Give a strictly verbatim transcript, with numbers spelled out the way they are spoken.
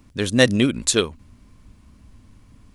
There's Ned Newton, too.